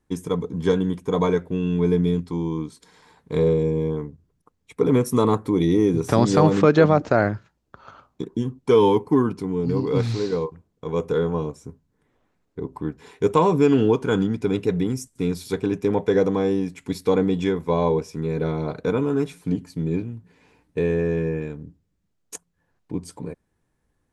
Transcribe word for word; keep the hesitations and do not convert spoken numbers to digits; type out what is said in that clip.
traba- de anime que trabalha com elementos, é, tipo elementos da natureza, Então assim, você e é é um um anime fã de que eu... Avatar. Então, eu curto, mano, eu, eu acho legal. Avatar é massa. Eu curto. Eu tava vendo um outro anime também que é bem extenso, só que ele tem uma pegada mais, tipo, história medieval, assim, era, era na Netflix mesmo. É... Putz, como é?